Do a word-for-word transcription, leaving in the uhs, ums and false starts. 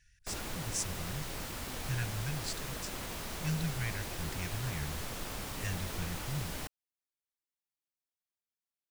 Some of the silver that have the metal states yield a greater plenty of iron and of better gold.